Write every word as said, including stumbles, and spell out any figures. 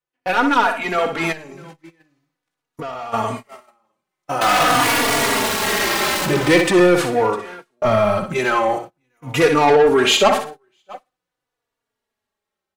And I'm not, you know, being um, uh, vindictive or, uh, you know, getting all over his stuff.